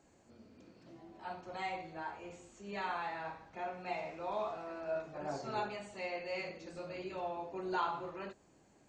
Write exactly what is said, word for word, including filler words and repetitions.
Antonella e sia Carmelo eh, presso la mia sede, cioè dove io collaboro.